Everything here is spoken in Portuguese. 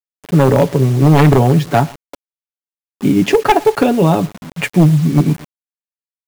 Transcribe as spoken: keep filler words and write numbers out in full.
na Europa, não, não lembro onde, tá? E tinha um cara tocando lá, tipo,